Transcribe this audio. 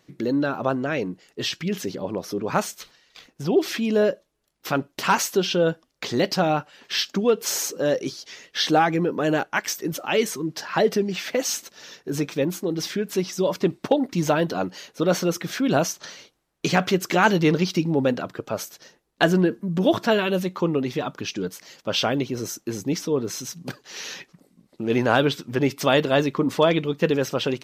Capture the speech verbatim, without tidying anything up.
Blender, aber nein, es spielt sich auch noch so. Du hast so viele fantastische Kletter, Sturz, äh, ich schlage mit meiner Axt ins Eis und halte mich fest Sequenzen und es fühlt sich so auf den Punkt designt an, so dass du das Gefühl hast, ich habe jetzt gerade den richtigen Moment abgepasst. Also ein Bruchteil einer Sekunde und ich wäre abgestürzt. Wahrscheinlich ist es, ist es nicht so, das ist... Wenn ich eine halbe, wenn ich zwei, drei Sekunden vorher gedrückt hätte, wäre es wahrscheinlich